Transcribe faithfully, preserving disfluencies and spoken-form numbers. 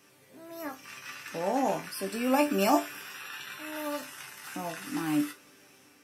Milk. Oh, so do you like milk? Milk. Oh my